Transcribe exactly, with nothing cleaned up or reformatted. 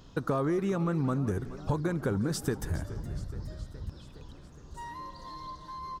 कावेरी अम्मन मंदिर होगनकल में स्थित है।